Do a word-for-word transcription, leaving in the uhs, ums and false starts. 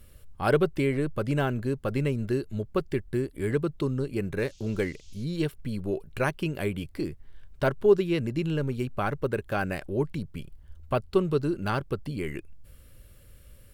அறுபத்தேழு பதினான்கு பதினைந்து முப்பத்தெட்டு எழுபத்தொன்னு என்ற உங்கள் இஎஃப்பிஓ ட்ராக்கிங் ஐடிக்கு தற்போதைய நிதி நிலைமையை பார்ப்பதற்கான ஓடிபி பத்தொன்பது நாற்பத்தேழு.